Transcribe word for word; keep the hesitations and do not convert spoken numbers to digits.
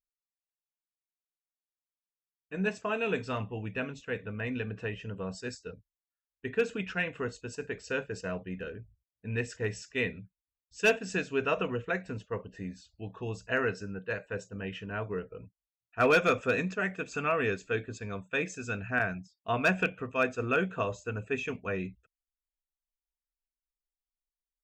In this final example, we demonstrate the main limitation of our system. Because we train for a specific surface albedo, in this case skin, surfaces with other reflectance properties will cause errors in the depth estimation algorithm. However, for interactive scenarios focusing on faces and hands, our method provides a low-cost and efficient way